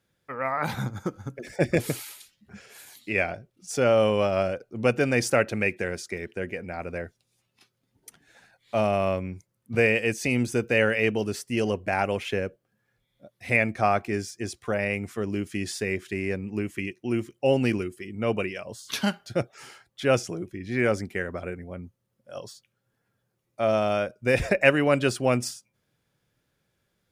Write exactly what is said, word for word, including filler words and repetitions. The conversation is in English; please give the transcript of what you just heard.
Yeah. So, uh, but then they start to make their escape. They're getting out of there. Um, they, it seems that they are able to steal a battleship. Hancock is, is praying for Luffy's safety, and Luffy, Luffy, only Luffy, nobody else, just Luffy. She doesn't care about anyone else. Uh, they, everyone just wants